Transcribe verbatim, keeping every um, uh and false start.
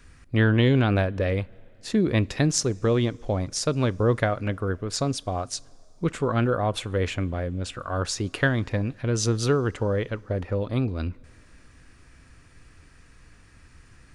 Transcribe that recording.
Near noon on that day, two intensely brilliant points suddenly broke out in a group of sunspots, which were under observation by Mister R C Carrington at his observatory at Red Hill, England.